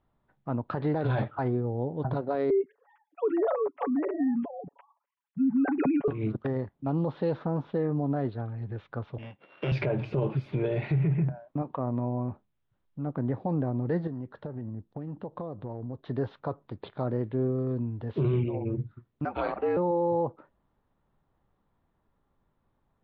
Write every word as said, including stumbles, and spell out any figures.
あの、限られたはい。俳優をお互いで、何の生産性もないじゃないですか、その、確かにそうですね。なんかあの、なんか日本であの、レジに行くたびにポイントカードはお持ちですかって聞かれるんでうすけど、ん。なんかあれはい。を